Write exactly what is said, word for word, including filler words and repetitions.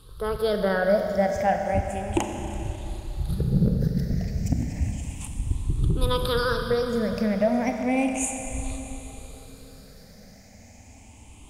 Thinking about it, that's kind of breakthings. I mean, I kind of like bricks and I kind of don't like bricks.